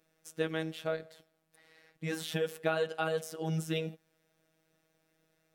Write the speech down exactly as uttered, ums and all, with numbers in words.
der Menschheit. Dieses Schiff galt als unsinkbar